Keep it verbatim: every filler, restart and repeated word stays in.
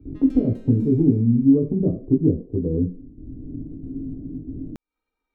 The conversation you are conducted yesterday.